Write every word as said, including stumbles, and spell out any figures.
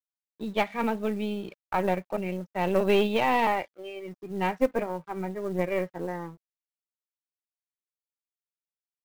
y ya jamás volví a hablar con él. O sea, lo veía en el gimnasio, pero jamás le volví a regresar la...